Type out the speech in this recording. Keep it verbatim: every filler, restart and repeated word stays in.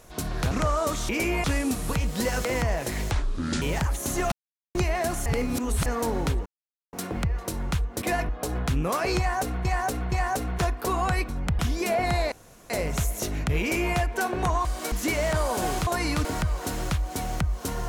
Гроші быть для всех. Я все не стремился, как, но я, я, я такой есть, и это мой дел.